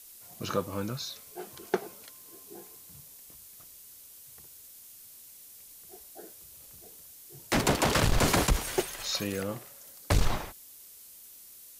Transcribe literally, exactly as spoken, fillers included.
What's got behind us? See ya.